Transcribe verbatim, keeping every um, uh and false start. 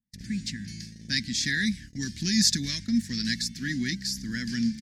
Preacher. Thank you, Sherry. We're pleased to welcome for the next three weeks the Reverend